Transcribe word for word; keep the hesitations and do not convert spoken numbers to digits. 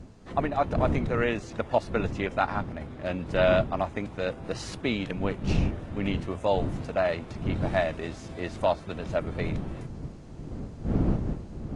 I mean, I, I think there is the possibility of that happening, and uh, and I think that the speed in which we need to evolve today to keep ahead is, is faster than it's ever been.